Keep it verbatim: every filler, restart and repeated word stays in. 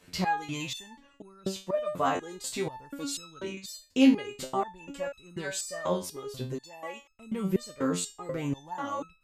retaliation, or a spread of violence to other facilities. Inmates are being kept in their cells most of the day, and no visitors are being allowed.